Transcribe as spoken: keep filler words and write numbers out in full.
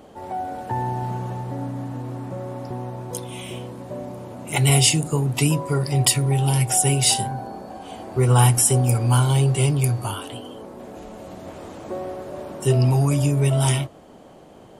And as you go deeper into relaxation, relaxing your mind and your body, the more you relax,